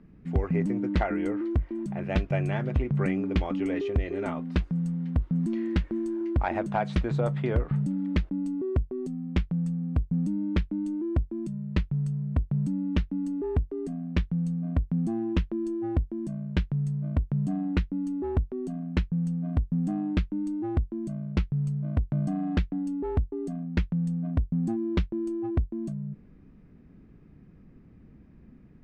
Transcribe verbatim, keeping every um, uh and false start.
before hitting the carrier, and then dynamically bring the modulation in and out. I have patched this up here.